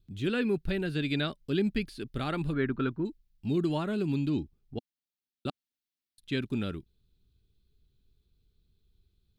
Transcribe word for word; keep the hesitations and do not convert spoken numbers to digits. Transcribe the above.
July ముప్పైన జరిగిన Olympics ప్రారంభ వేడుకలకు మూడు వారాల ముందు వారు లాస్ ఏంజెల్స్ చేరుకున్నారు.